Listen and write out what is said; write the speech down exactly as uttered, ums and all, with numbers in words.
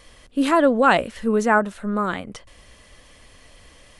He had a wife who was out of her mind.